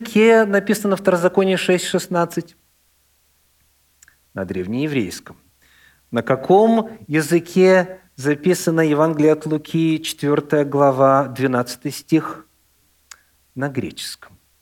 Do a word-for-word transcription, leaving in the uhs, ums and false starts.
написано в Второзаконии шесть шестнадцать? На древнееврейском. На каком языке записано Евангелие от Луки, четвёртая глава, двенадцатый стих? На греческом.